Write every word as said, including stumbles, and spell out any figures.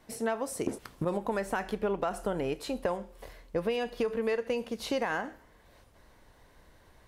ensinar vocês. Vamos começar aqui pelo bastonete. Então, eu venho aqui, eu primeiro tenho que tirar